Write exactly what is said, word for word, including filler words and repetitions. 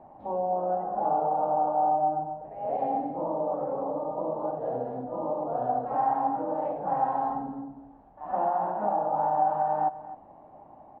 ผู้ชนเป็นผู้รู้ผู้ตื่นผู้เบิกบานด้วยธรรมภควา